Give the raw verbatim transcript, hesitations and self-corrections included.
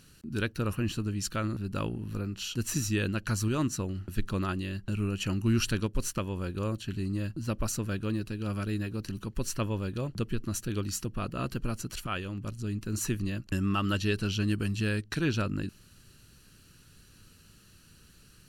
Dyrektor ochrony środowiska wydał wręcz decyzję nakazującą wykonanie rurociągu już tego podstawowego, czyli nie zapasowego, nie tego awaryjnego, tylko podstawowego do piętnastego listopada. Te prace trwają bardzo intensywnie. Mam nadzieję też, że nie będzie kry żadnej.